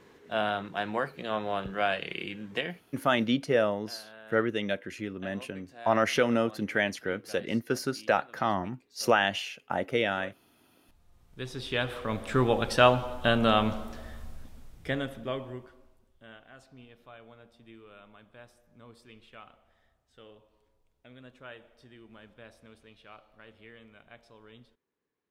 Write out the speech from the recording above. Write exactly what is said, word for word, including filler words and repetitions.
Um, I'm working on one right there. You can find details for Um, everything Doctor Sheila I'm hoping mentioned to on our have show another notes and one for you transcripts at guys at the end of this infosys.com week. So slash IKI. this is Jeff from TrueWall X L, and um, Kenneth Blauwbroek uh, asked me if I wanted to do uh, my best no-sling shot. So I'm gonna try to do my best no-sling shot right here in the X L range.